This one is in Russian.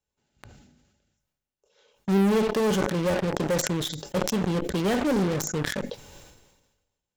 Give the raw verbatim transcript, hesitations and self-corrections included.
И мне тоже приятно тебя слышать. А тебе приятно меня слышать?